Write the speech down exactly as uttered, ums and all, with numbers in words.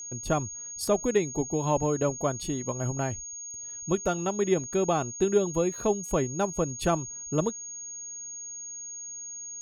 phần trăm sau quyết định của cuộc họp Hội đồng Quản trị vào ngày hôm nay. Mức tăng năm mươi điểm cơ bản tương đương với không phẩy năm phần trăm là mức